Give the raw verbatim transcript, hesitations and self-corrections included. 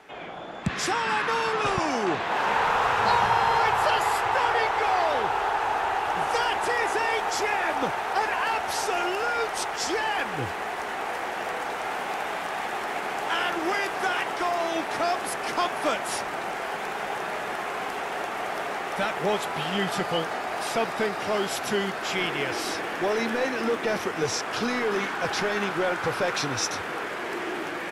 Çalhanoğlu! Oh, it's a stunning goal! That is a gem! An absolute gem! And with that goal comes comfort. That was beautiful. Something close to genius. Well, he made it look effortless. Clearly a training ground perfectionist.